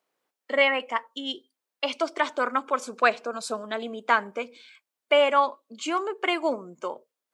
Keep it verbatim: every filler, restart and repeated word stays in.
Rebeca, y estos trastornos, por supuesto, no son una limitante, pero yo me pregunto,